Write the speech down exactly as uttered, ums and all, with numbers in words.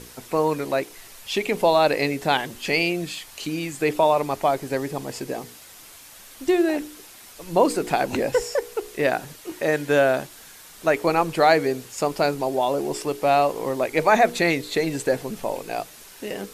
my phone, and like shit can fall out at any time. Change, keys, they fall out of my pockets every time I sit down. Do they? Most of the time, yes. Yeah. And uh, like when I'm driving, sometimes my wallet will slip out, or like if I have change, change is definitely falling out. Yeah.